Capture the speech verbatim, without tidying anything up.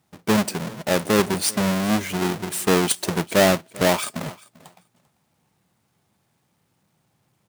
Benton, although this name usually refers to the god Brahma.